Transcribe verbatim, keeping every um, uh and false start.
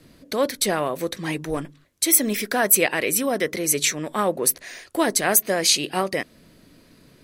Tot ce au avut mai bun. Ce semnificație are ziua de treizeci și unu august? Cu aceasta și alte